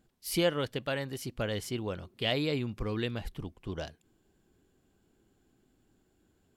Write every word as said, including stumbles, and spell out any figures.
cierro este paréntesis para decir, bueno, que ahí hay un problema estructural.